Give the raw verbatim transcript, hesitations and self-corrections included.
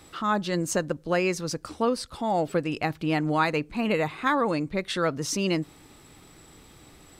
Hodgins said the blaze was a close call for the F D N Y. They painted a harrowing picture of the scene and